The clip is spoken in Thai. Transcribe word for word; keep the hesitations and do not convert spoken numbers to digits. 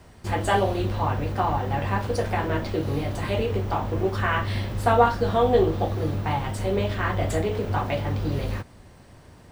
ฉันจะลงรีพอร์ตไว้ก่อนแล้วถ้าผู้จัดการมาถึงเนี่ยจะให้รีบติดต่อคุณลูกค้าทราบว่าคือห้องหนึ่งหกหนึ่งแปดใช่ไหมคะเดี๋ยวจะรีบติดต่อไปทันทีเลยค่ะ